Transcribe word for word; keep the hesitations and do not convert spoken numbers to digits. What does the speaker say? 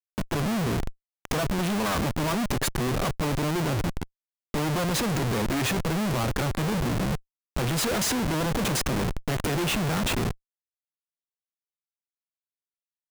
První, která používala mapování textur a polygonální daty. Pohybujeme se v době, kdy vyšel první Warcraft nebo Doom, takže si asi dovedete představit, jak tehdejší hráči